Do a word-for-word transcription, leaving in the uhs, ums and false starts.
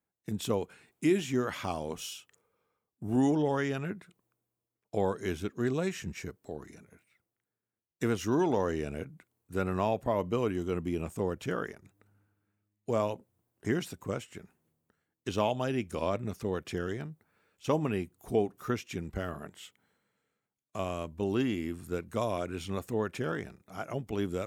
And so is your house rule-oriented or is it relationship-oriented? If it's rule-oriented, then in all probability you're going to be an authoritarian. Well, here's the question. Is Almighty God an authoritarian? So many, quote, Christian parents uh, believe that God is an authoritarian. I don't believe that